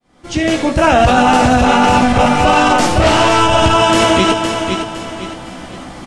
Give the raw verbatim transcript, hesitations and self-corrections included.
Te encontrar.